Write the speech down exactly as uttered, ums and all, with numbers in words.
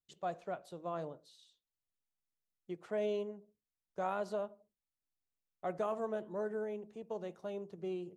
by threats of violence. Ukraine, Gaza, our government murdering people they claim to be